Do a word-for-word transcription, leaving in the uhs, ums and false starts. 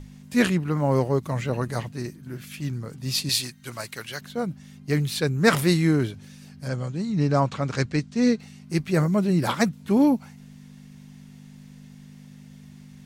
terriblement heureux quand j'ai regardé le film This Is It de Michael Jackson. Il y a une scène merveilleuse. À un moment donné, il est là en train de répéter, et puis à un moment donné, il arrête tout.